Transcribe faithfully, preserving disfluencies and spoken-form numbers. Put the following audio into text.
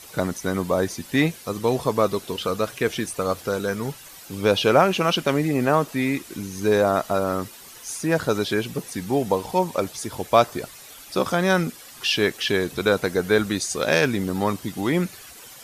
כאן אצלנו ב-איי סי טי. אז ברוך הבא דוקטור שדך, כיף שהצטרפת אלינו. והשאלה הראשונה שתמיד עניינה אותי זה השיח הזה שיש בציבור ברחוב על פסיכופתיה. לצורך העניין, כש, כש, אתה יודע, אתה גדל בישראל עם המון פיגועים,